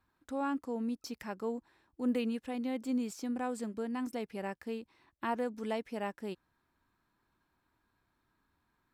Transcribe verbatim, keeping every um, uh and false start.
थ' आंखौ मिथिखागौ उन्दैनिफ्रायनो दिनैसिम रावजोंबो नांज्लायफेराखै आरो बुलायफेराखै.